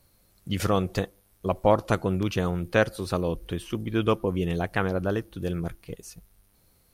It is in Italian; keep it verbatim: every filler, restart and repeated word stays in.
Di fronte la porta conduce a un terzo salotto e subito dopo viene la camera da letto del marchese.